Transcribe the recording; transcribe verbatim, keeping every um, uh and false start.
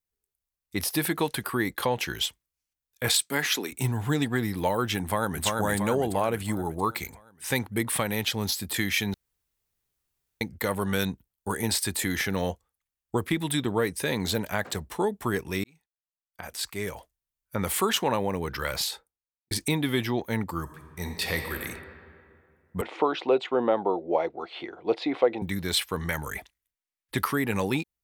It's difficult to create cultures, especially in really, really large environments where I know a lot of you are working. Think big financial institutions, think government or institutional, where people do the right things and act appropriately at scale. And the first one I want to address is individual and group integrity. But first, let's remember why we're here. Let's see if I can do this from memory. To create an elite